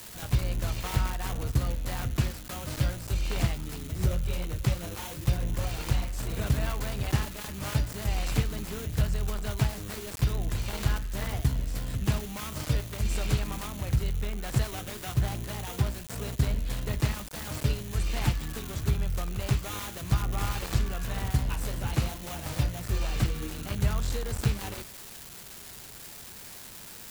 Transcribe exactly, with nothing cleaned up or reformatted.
Should've seen how they